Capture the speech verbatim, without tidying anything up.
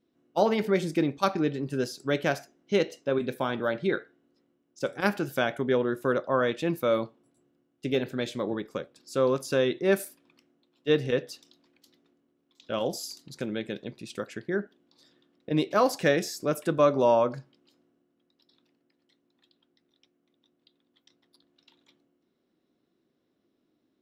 all the information is getting populated into this raycast hit that we defined right here. So after the fact, we'll be able to refer to R H info to get information about where we clicked. So let's say if did hit else, I'm just going to make an empty structure here. In the else case, let's debug log